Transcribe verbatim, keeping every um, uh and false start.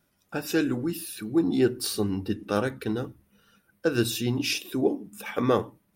A talwit win yeṭṭsen di ṭṭṛakna, ad as-yini ccetwa teḥma.